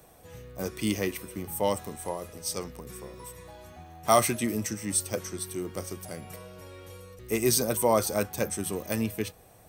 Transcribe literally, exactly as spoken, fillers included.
and a pH between five point five and seven point five. How should you introduce tetras to a better tank? It isn't advised to add tetras or any fish